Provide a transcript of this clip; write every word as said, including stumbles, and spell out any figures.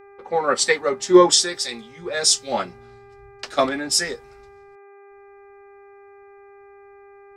the corner of State Road two oh six and U S one. Come in and see it.